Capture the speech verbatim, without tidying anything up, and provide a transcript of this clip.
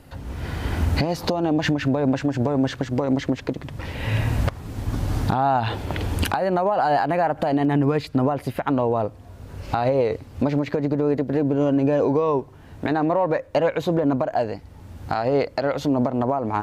heestoona mash mash boy mash mash boy mash mash boy mash mash kadib ah ay nawaal anaga rabtaa inaan nawaashid nawaal si fiican nawaal ah mash mash kadib kadib niga ugo macna mar walba eray cusub le nabar ade ah eray cusub nabar nawaal ma